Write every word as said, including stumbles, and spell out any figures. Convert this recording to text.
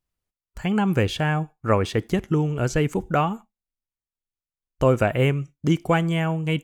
Tháng năm về sau, rồi sẽ chết luôn ở giây phút đó. Tôi và em đi qua nhau ngay